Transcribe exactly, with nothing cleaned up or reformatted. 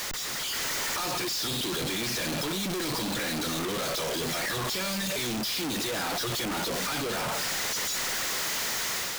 Altre strutture per il tempo libero comprendono l'oratorio parrocchiale e un cineteatro chiamato Agora.